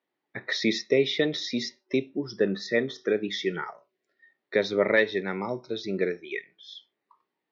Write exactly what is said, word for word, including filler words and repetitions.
Existeixen sis tipus d'encens tradicional, que es barregen amb altres ingredients.